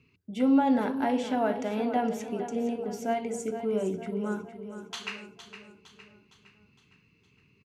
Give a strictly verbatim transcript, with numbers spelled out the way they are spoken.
Juma na Aisha wataenda msikitini kusali siku ya Ijumaa.